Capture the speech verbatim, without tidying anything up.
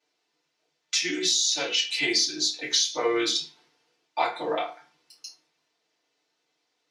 Two such cases exposed Ankara.